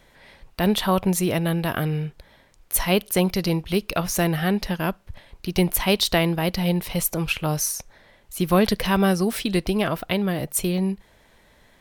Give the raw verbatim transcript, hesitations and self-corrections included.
Dann schauten sie einander an. Zeit senkte den Blick auf seine Hand herab, die den Zeitstein weiterhin fest umschloss. Sie wollte Kama so viele Dinge auf einmal erzählen.